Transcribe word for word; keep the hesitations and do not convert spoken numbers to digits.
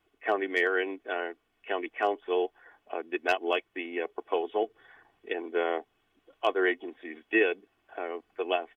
county mayor and uh, county council uh, did not like the uh, proposal, and uh, other agencies did. Uh, the last